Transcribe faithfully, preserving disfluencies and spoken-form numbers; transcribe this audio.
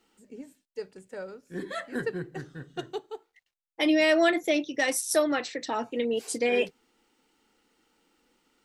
He's dipped his toes. He's dipped... Anyway, I want to thank you guys so much for talking to me today.